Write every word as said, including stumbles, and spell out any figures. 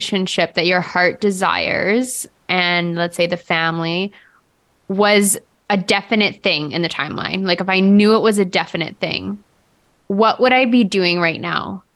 relationship that your heart desires, and let's say the family was a definite thing in the timeline, like if I knew it was a definite thing, what would I be doing right now?